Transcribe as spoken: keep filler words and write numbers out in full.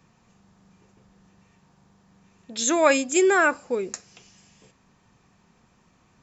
джой иди нахуй